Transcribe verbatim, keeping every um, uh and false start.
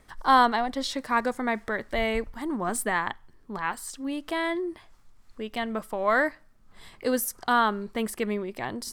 Um, I went to Chicago for my birthday. When was that? Last weekend? Weekend before? It was um Thanksgiving weekend.